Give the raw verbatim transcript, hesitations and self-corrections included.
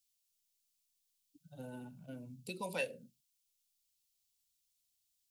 À, à, chứ không phải